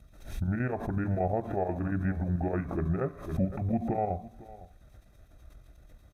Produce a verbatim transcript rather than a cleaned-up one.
मैं अपने महासागरे दी डूंगाई कन्नै सुत बुता।